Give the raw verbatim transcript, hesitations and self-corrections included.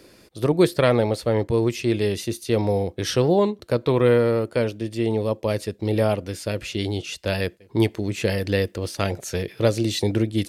С другой стороны, мы с вами получили систему эшелон, которая каждый день лопатит миллиарды сообщений, читает, не получая для этого санкций. Различные другие